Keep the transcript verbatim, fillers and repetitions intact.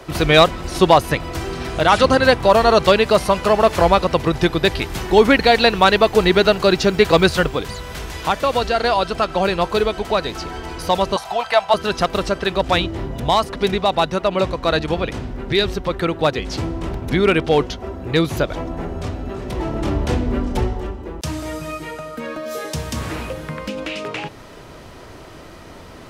Mayor Subhash Singh राजधानी में कोरोनार दैनिक संक्रमण क्रमागत वृद्धि को देखि कोविड गाइडलाइन मानिबाकू निवेदन करिसेंती कमिशनरेट पुलिस। हाट बजार में अजथा गहली न करबाकू कुआଯାଇଛି। समस्त स्कूल कैंपस रे छात्र छात्री पई मास्क पिंधिबा बाध्यतामूलक कराजिबो बोली BMC पक्षरु कुआଯାଇଛି। Bureau report news seven.